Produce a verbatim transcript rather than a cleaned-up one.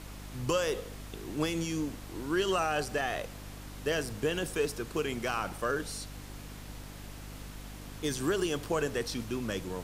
But when you realize that there's benefits to putting God first, it's really important that you do make room